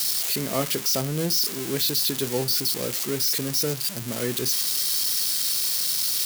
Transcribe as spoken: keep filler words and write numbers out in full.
King Artaxaminus wishes to divorce his wife Griskinissa and marry Dis